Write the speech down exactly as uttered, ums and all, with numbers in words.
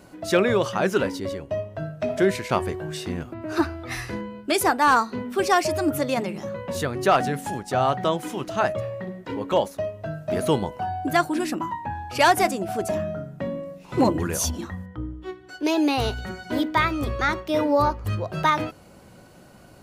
想利用孩子来接近我，真是煞费苦心啊！哼，没想到傅少是这么自恋的人啊！想嫁进傅家当傅太太，我告诉你，别做梦了。你在胡说什么？谁要嫁进你傅家？莫名其妙。妹妹，你把你妈给我，我爸。